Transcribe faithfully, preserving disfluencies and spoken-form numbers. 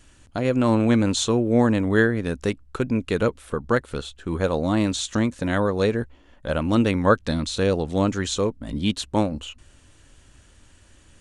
I have known women so worn and weary that they couldn't get up for breakfast who had a lion's strength an hour later at a Monday markdown sale of laundry soap and Yeats Bones.